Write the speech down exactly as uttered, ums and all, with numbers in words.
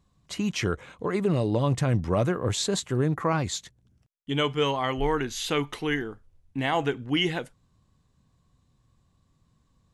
teacher, or even a longtime brother or sister in Christ. You know, Bill, our Lord is so clear now that we have